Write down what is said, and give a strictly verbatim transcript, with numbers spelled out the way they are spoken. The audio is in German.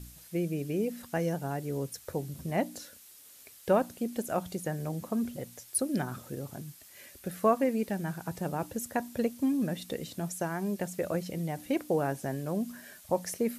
w w w punkt freie radios punkt net. Dort gibt es auch die Sendung komplett zum Nachhören. Bevor wir wieder nach Atahualpa blicken, möchte ich noch sagen, dass wir euch in der Februarsendung Roxley